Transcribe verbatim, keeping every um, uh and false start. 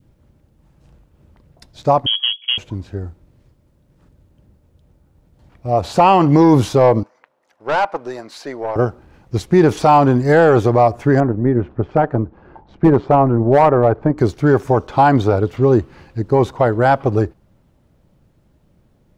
Stop questions here. Uh, sound moves um, rapidly in seawater. The speed of sound in air is about three hundred meters per second. Speed of sound in water, I think, is three or four times that. It's really, it goes quite rapidly.